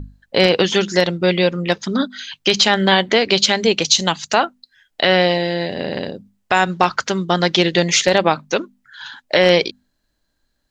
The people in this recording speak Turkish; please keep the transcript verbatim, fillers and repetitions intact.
Ee, özür dilerim bölüyorum lafını. Geçenlerde, geçen değil geçen hafta ee, ben baktım bana geri dönüşlere baktım. Ee,